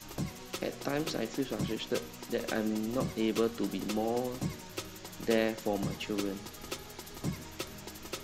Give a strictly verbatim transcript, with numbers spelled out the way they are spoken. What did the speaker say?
At times I feel frustrated that I'm not able to be more there for my children.